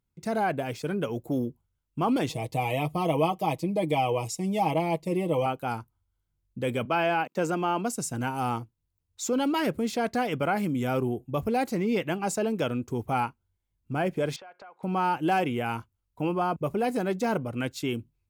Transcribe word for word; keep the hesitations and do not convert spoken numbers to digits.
tara da ashirin da uku, Mamman Shata ya fara waƙa tun daga wasan yara ta rera waƙa, daga baya ta zama masa sana'a. Sunan mahaifin Shata Ibrahim Yaro, Bafulatani ne ɗan asalin garin Tofa. Mahaifiyar Shata kuma Lariya, kuma ba Bafulatanar jihar Barno ce.